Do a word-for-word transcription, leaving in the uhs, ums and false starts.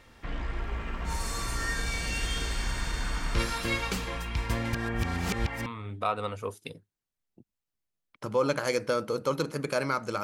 مم، بعد ما انا شفت يعني. طب اقول لك حاجه، انت انت أنت قلت بتحب كريم عبد العزيز.